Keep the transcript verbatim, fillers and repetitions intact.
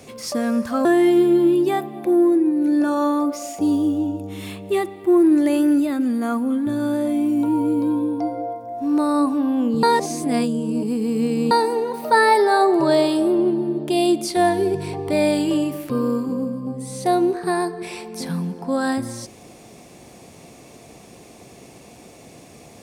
常途一般樂事，一般令人流淚。夢一世快樂永記取，悲苦深刻從骨。